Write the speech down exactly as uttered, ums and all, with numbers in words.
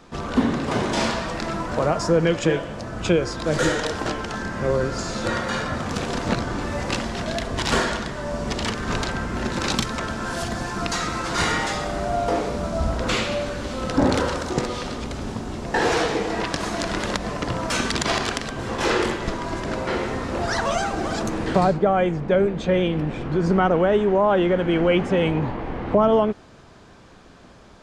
Well, that's the milkshake. Cheers. Thank you. No worries. Five Guys don't change. Doesn't matter where you are, you're going to be waiting quite a long time.